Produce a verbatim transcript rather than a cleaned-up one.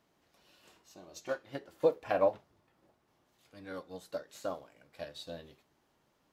So I'm going to start to hit the foot pedal, and it will start sewing. Okay, so then you